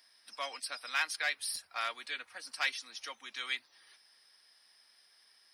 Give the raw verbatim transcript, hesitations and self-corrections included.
the Bolton Turf and Landscapes. Uh, we're doing a presentation of this job we're doing.